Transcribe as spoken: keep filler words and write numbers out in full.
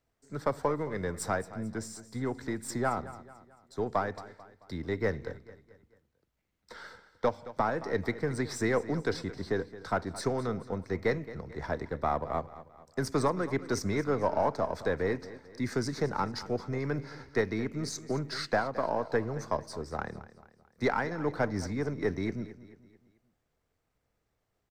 Verfolgung in den Zeiten des Diokletian. Soweit die Legende. Doch bald entwickeln sich sehr unterschiedliche Traditionen und Legenden um die heilige Barbara. Insbesondere gibt es mehrere Orte auf der Welt, die für sich in Anspruch nehmen, der Lebens- und Sterbeort der Jungfrau zu sein. Die einen lokalisieren ihr Leben